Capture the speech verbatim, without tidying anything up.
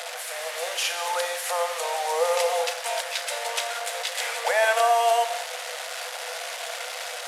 an inch away from the world when all